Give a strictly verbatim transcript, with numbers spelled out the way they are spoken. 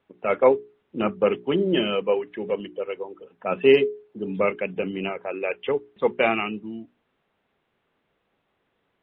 ታውቀው ነበርኩኝ በውጭ በሚደረገው እንቅስቃሴ ግንባር ቀደም ሚና ካላቸው ኢትዮጵያውያን አንዱ